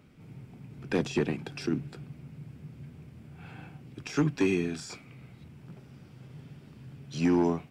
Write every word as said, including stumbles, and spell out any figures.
But that shit ain't the truth. The truth is, you're